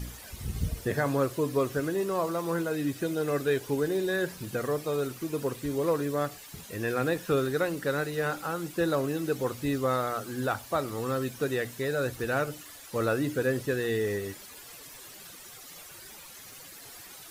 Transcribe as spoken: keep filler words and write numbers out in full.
Dejamos el fútbol femenino, hablamos en la división de honor de juveniles, derrota del Club Deportivo La Oliva en el anexo del Gran Canaria ante la Unión Deportiva Las Palmas, una victoria que era de esperar por la diferencia de